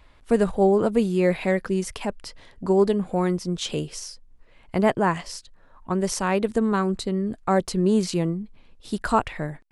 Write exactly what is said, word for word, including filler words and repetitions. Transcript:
For the whole of a year Heracles kept golden horns in chase, and at last, on the side of the mountain Artemision, he caught her,